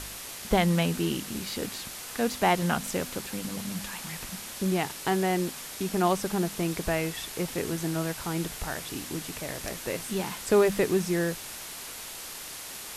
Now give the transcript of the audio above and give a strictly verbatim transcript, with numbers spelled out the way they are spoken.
then maybe you should go to bed and not stay up till three in the morning tying ribbon. Yeah, and then you can also kind of think about if it was another kind of party, would you care about this? Yeah. So if it was your